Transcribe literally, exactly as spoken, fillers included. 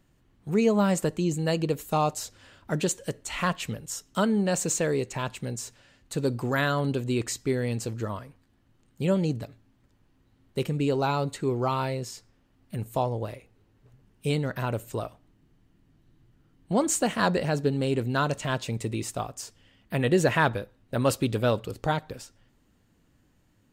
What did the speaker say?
Realize that these negative thoughts are just attachments, unnecessary attachments to the ground of the experience of drawing. You don't need them. They can be allowed to arise and fall away, in or out of flow. Once the habit has been made of not attaching to these thoughts, and it is a habit that must be developed with practice,